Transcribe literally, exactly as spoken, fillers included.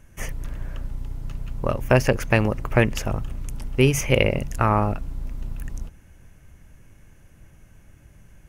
Well, first I'll explain what the components are. These here are